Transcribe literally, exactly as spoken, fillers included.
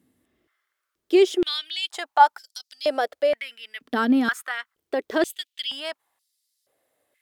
किश मामलें च पक्ख अपने मतभेदें गी निपटाने आस्तै तटस्थ त्रिये